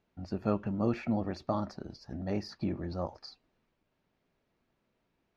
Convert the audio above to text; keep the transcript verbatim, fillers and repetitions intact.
Evoke emotional responses and may skew results.